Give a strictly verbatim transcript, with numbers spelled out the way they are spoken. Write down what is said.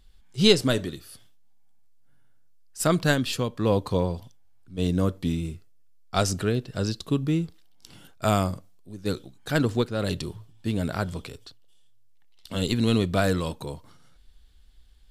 Here's my belief. Sometimes Shop Local may not be as great as it could be. Uh, with the kind of work that I do, being an advocate, uh, even when we buy local,